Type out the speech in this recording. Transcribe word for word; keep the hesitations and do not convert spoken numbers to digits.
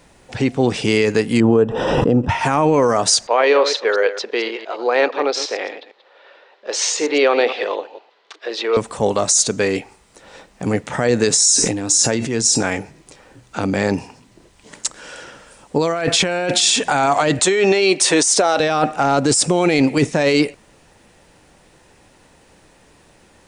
People here, that you would empower us by your Spirit to be a lamp on a stand, a city on a hill, as you have called us to be. And we pray this in our Saviour's name. Amen. Well, all right, church, uh, I do need to start out uh, this morning with a